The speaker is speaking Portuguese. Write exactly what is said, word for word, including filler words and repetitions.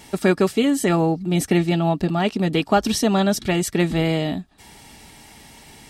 Foi o que eu fiz, eu me inscrevi no Open Mic, me dei quatro semanas pra escrever